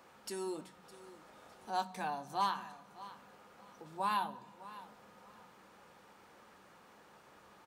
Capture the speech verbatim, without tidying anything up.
Dude, look at that. Wow.